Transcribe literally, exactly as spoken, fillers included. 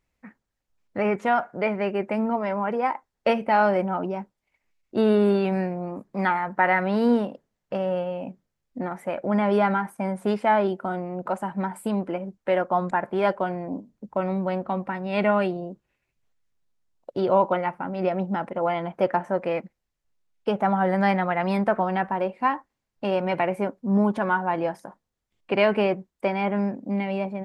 De hecho, desde que tengo memoria he estado de novia. Y mm, nada, para mí, eh, no sé, una vida más sencilla y con cosas más simples, pero compartida con, con un buen compañero y, y o con la familia misma. Pero bueno, en este caso que, que estamos hablando de enamoramiento con una pareja, eh, me parece mucho más valioso. Creo que tener una vida llena